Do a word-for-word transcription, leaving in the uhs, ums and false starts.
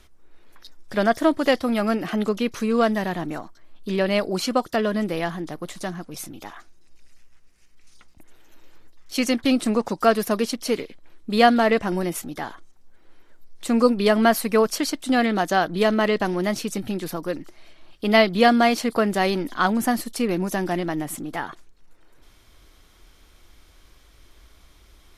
그러나 트럼프 대통령은 한국이 부유한 나라라며 일 년에 오십억 달러는 내야 한다고 주장하고 있습니다. 시진핑 중국 국가주석이 십칠 일 미얀마를 방문했습니다. 중국 미얀마 수교 칠십 주년을 맞아 미얀마를 방문한 시진핑 주석은 이날 미얀마의 실권자인 아웅산 수치 외무장관을 만났습니다.